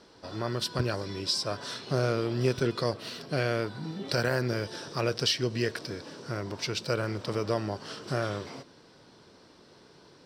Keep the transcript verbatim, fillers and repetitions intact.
Mamy wspaniałe miejsca, nie tylko tereny, ale też i obiekty, bo przecież tereny to wiadomo,